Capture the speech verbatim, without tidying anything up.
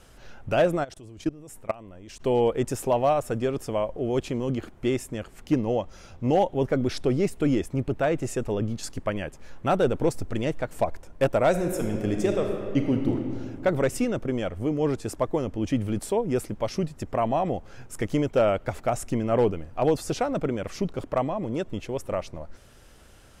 Да, я знаю, что звучит это странно, и что эти слова содержатся в очень многих песнях, в кино, но вот как бы что есть, то есть, не пытайтесь это логически понять. Надо это просто принять как факт. Это разница менталитетов и культур. Как в России, например, вы можете спокойно получить в лицо, если пошутите про маму с какими-то кавказскими народами. А вот в США, например, в шутках про маму нет ничего страшного.